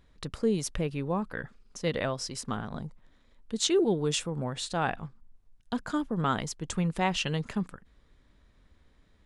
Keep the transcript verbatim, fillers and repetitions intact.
to please Peggy Walker," said Elsie, smiling. "But you will wish for more style, a compromise between fashion and comfort."